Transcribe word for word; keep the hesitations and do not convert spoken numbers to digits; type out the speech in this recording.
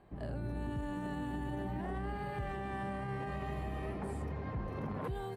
Arise.